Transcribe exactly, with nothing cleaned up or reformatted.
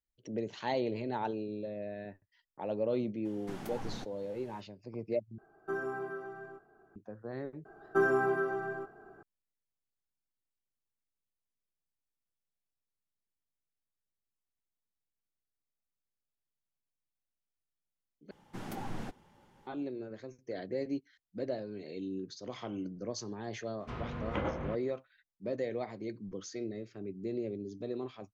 بنتحايل هنا على ال- على جرايبي واخواتي الصغيرين عشان فكره يا ابني. انت فاهم. معلم لما دخلت اعدادي بدا ال- بصراحه الدراسه معايا شويه واحده واحده تتغير. بدا الواحد يكبر سنه يفهم الدنيا. بالنسبه لي مرحله